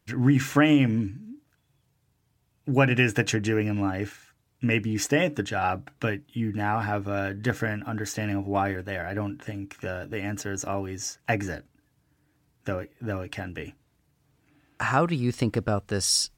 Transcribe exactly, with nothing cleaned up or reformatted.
reframe what it is that you're doing in life. Maybe you stay at the job, but you now have a different understanding of why you're there. I don't think the, the answer is always exit, though it, though it can be. How do you think about this